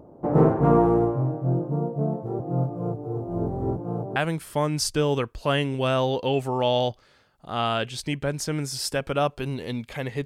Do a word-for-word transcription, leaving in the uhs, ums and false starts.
Having fun still. They're playing well overall. Uh, just need Ben Simmons to step it up and, and kind of hit